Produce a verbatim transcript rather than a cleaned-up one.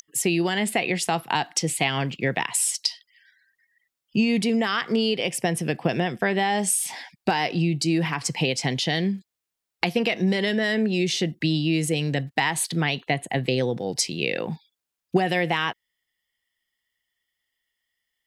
So you want to set yourself up to sound your best. You do not need expensive equipment for this, but you do have to pay attention. I think at minimum, you should be using the best mic that's available to you, whether that